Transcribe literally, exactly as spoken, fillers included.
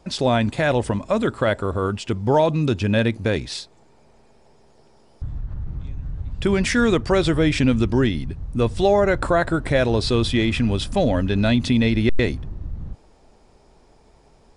line cattle from other cracker herds to broaden the genetic base. To ensure the preservation of the breed, the Florida Cracker Cattle Association was formed in nineteen eighty-eight.